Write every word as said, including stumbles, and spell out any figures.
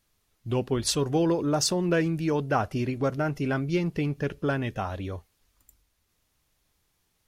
Dopo il sorvolo la sonda inviò dati riguardanti l'ambiente interplanetario.